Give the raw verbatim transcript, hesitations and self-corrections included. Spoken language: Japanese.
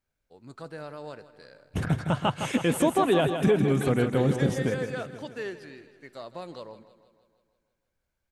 ムカデ現れてえ、外でやってんのそれってもしかして。いやいやいや、コテージっていうかバンガロー